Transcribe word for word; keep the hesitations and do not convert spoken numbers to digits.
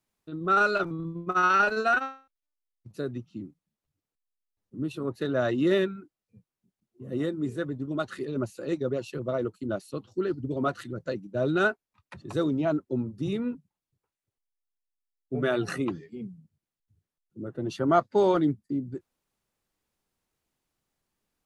למעלה מעלה צדיקים. מי שרוצה לעיין, יעיין מזה בדיבור מתחיל אל מסעי, גבי אשר ברא אלוקים לעשות כולי, בדיבור מתחיל מתי גדלנה, שזהו עניין עומדים ומהלכים. זאת אומרת, הנשמה פה נמצאת